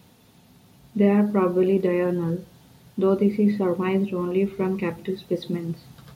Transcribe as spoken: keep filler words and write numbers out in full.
They are probably diurnal, though this is surmised only from captive specimens.